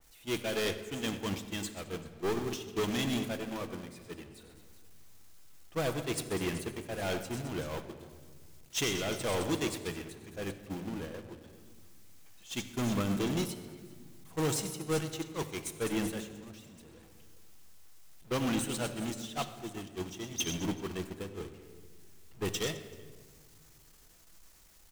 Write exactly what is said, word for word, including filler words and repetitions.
Fiecare suntem conștienți că avem goluri și domenii în care nu avem experiență. Tu ai avut experiențe pe care alții nu le-au avut. Ceilalți au avut experiențe pe care tu nu le-ai avut. Și când vă întâlniți, folosiți-vă reciproc experiența și cunoștințele. Domnul Iisus a trimis șaptezeci de ucenici în grupuri de câte doi. De ce?